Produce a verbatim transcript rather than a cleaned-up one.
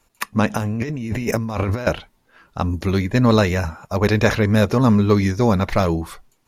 Mae angen iddi ymarfer am flwyddyn o leia a wedyn dechrau meddwl am lwyddo yn y prawf.